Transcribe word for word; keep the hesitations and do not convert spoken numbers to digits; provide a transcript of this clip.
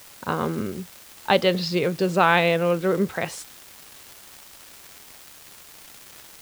um, identity of design or to impress